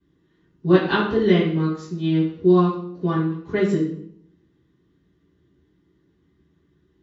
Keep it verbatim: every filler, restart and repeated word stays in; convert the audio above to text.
What are the landmarks near Hua Guan Crescent?